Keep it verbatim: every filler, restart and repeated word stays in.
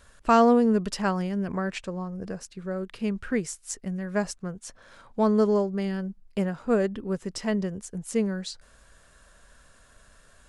Following the battalion that marched along the dusty road came priests in their vestments, one little old man in a hood with attendants and singers.